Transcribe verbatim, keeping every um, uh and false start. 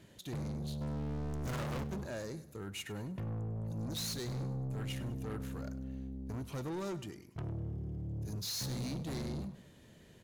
D's. Then our open A, third string, and then the C, third string, third fret. Then we play the low D. Then C, D,